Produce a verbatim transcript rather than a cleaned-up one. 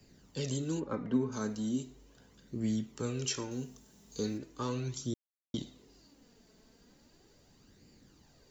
Eddino Abdul Hadi, Wee Beng Chong, and Ang Hin Kee.